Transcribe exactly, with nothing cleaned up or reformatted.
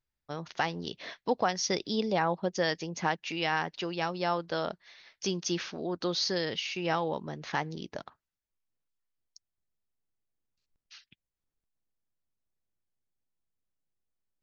呃翻译，不管是医疗或者警察局啊，九幺幺的紧急服务都是需要我们翻译的。